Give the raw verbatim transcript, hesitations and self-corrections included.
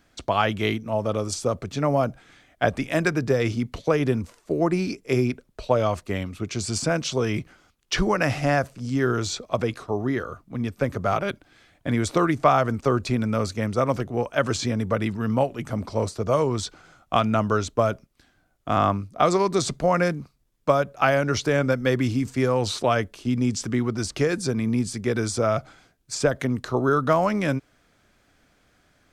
Spygate and all that other stuff. But you know what? At the end of the day, he played in forty-eight playoff games, which is essentially two and a half years of a career when you think about it. And he was thirty-five and thirteen in those games. I don't think we'll ever see anybody remotely come close to those uh, numbers. But um, I was a little disappointed, but I understand that maybe he feels like he needs to be with his kids and he needs to get his uh, second career going. And